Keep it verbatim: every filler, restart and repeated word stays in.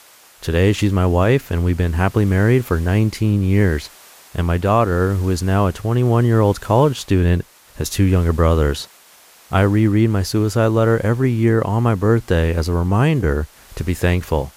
Today she's my wife, and we've been happily married for nineteen years. And my daughter, who is now a twenty-one-year-old college student, has two younger brothers. I reread my suicide letter every year on my birthday as a reminder to be thankful.